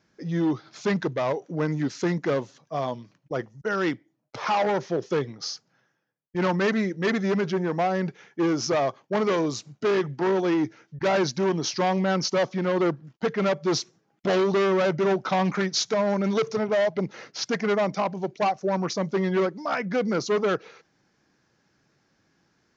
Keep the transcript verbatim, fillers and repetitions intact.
you think about when you think of um, like very powerful things. You know, maybe maybe the image in your mind is uh, one of those big, burly guys doing the strongman stuff. You know, they're picking up this boulder, right, big old concrete stone, and lifting it up and sticking it on top of a platform or something, and you're like, my goodness. Or they're